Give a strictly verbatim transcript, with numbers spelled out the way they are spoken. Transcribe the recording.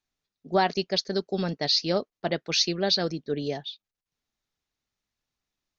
Guardi aquesta documentació per a possibles auditories.